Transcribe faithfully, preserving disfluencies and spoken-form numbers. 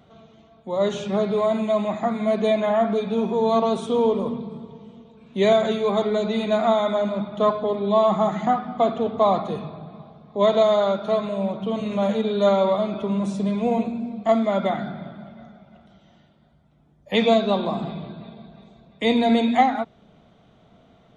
وأشهد أن محمدًا عبده ورسوله يا أيها الذين آمنوا اتقوا الله حق تقاته ولا تموتن إلا وأنتم مسلمون أما بعد عباد الله إن من أعظم